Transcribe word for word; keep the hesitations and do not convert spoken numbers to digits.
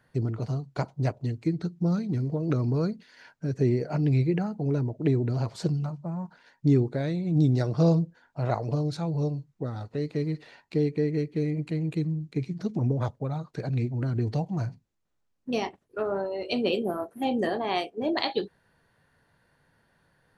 thì mình có thể cập nhật những kiến thức mới, những vấn đề mới. Thì anh nghĩ cái đó cũng là một điều để học sinh nó có nhiều cái nhìn nhận hơn, rộng hơn, sâu hơn, và cái cái cái cái cái cái cái cái cái, cái kiến thức mà môn học của đó thì anh nghĩ cũng là điều tốt mà. Dạ, rồi em nghĩ nữa thêm nữa là nếu mà áp dụng